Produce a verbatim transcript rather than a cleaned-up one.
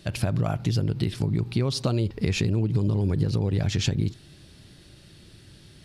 február tizenötödikéig fogjuk kiosztani, és én úgy gondolom, hogy ez óriási segítség.